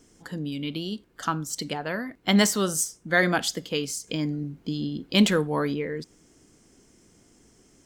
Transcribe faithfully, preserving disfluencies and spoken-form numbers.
community comes together. And this was very much the case in the interwar years.